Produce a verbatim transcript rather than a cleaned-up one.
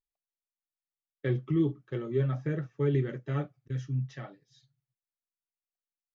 El club que lo vio nacer fue Libertad de Sunchales.